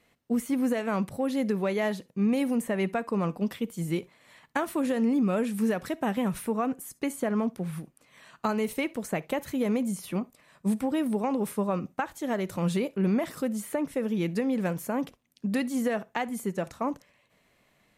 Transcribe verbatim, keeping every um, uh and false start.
Ou si vous avez un projet de voyage mais vous ne savez pas comment le concrétiser, InfoJeunes Limoges vous a préparé un forum spécialement pour vous. En effet, pour sa quatrième édition, vous pourrez vous rendre au forum Partir à l'étranger le mercredi cinq février deux mille vingt-cinq de dix heures à dix-sept heures trente